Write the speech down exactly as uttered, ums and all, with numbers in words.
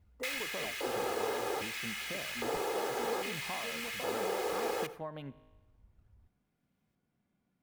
They were told patient care, working hard, high-performing